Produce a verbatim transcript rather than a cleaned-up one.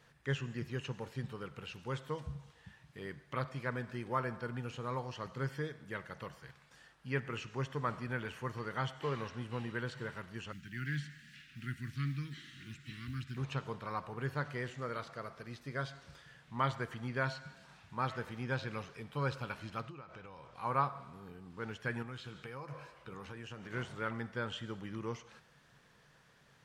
que es un dieciocho por ciento del presupuesto, eh, prácticamente igual en términos análogos al trece y al catorce. Y el presupuesto mantiene el esfuerzo de gasto en los mismos niveles que en ejercicios anteriores, reforzando los programas de lucha contra la pobreza, que es una de las características más definidas, más definidas en, los, en toda esta legislatura. Pero ahora, eh, bueno, este año no es el peor, pero los años anteriores realmente han sido muy duros